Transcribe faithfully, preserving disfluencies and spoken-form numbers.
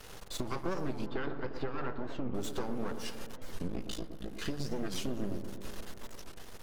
Son rapport médical attira l'attention de Stormwatch, une équipe de crise des Nations Unies.